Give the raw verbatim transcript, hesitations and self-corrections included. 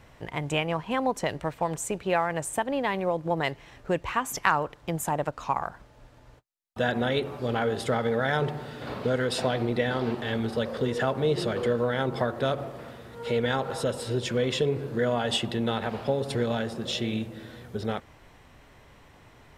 And Daniel Hamilton performed C P R on a seventy-nine-year-old woman who had passed out inside of a car. That night, when I was driving around, motorist flagged me down and was like, please help me. So I drove around, parked up, came out, assessed the situation, realized she did not have a pulse, realized that she was not